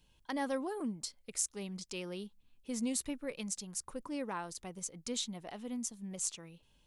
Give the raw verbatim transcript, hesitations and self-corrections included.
"Another wound!" exclaimed Daly, his newspaper instincts quickly aroused by this addition of evidence of mystery.